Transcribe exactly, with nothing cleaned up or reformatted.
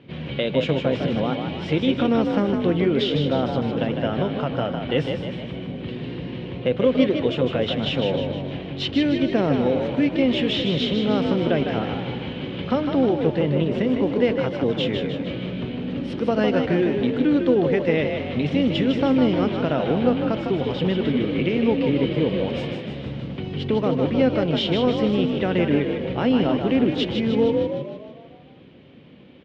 えー、ご紹介するのはセリカナさんというシンガーソングライターの方です。えー、プロフィールご紹介しましょう。地球ギターの福井県出身シンガーソングライター、関東を拠点に全国で活動中。筑波大学リクルートを経てにせんじゅうさんねん秋から音楽活動を始めるという異例の経歴を持つ。人が伸びやかに幸せに生きられる愛あふれる地球を